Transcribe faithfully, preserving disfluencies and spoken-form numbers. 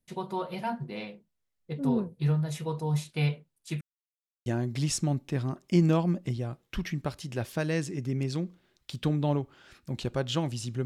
仕事を選んで、えっと、いろんな仕事をして、Il y a un glissement de terrain énorme et il y a toute une partie de la falaise et des maisons qui tombent dans l'eau. Donc il n'y a pas de gens visiblement.